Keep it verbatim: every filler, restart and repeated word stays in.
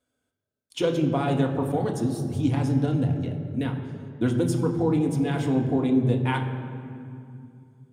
Judging by their performances, he hasn't done that yet. Now, there's been some reporting and some national reporting that act